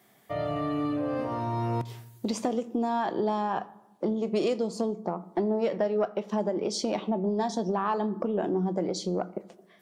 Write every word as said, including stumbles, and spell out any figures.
رسالتنا للي بإيده سلطة إنه يقدر يوقف هذا الإشي، إحنا بنناشد العالم كله إنه هذا الإشي يوقف.